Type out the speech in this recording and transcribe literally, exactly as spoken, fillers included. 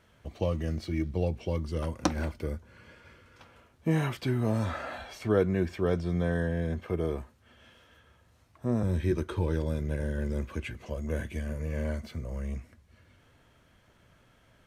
a plug in, so you blow plugs out and you have to you have to uh, thread new threads in there and put a uh, Hela coil in there and then put your plug back in. Yeah, it's annoying.